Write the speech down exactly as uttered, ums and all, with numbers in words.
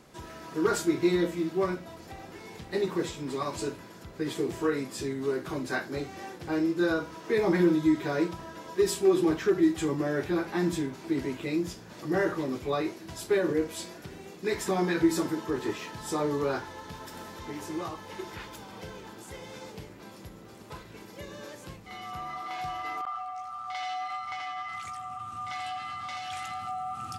The recipe here, if you want any questions answered, please feel free to uh, contact me. And uh, being I'm here in the U K, this was my tribute to America and to B B King's. America on the plate, spare ribs. Next time it'll be something British. So, uh, peace and love.